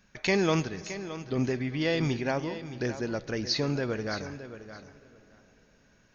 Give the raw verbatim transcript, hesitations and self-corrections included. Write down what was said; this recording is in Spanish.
Aquí en Londres, donde vivía emigrado desde la traición de Vergara.